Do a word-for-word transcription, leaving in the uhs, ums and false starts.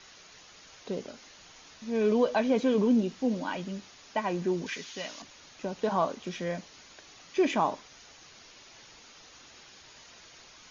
对的，就是如果而且就是如果你父母啊已经大于这五十岁了，就要最好就是至少